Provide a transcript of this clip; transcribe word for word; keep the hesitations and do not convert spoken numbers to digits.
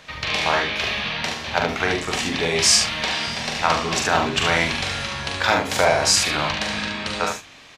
Like, haven't played for a few days, kind of goes down the drain, kind of fast, you know. That's